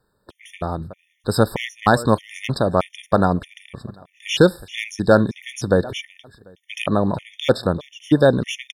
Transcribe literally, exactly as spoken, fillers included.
laden. Das erfolgt meist noch unter Bananen. Schiff, die dann in die ganze Welt geschickt, anderem auch Deutschland. Hier werden